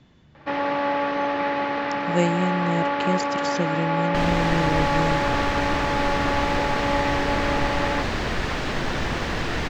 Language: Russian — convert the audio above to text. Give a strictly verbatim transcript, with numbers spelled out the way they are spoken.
военный оркестр современные мелодии